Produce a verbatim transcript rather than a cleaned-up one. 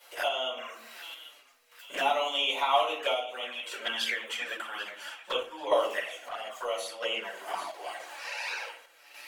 um, not only how did God bring you to ministering to the Caribbean, but who are they uh, for us to lay in our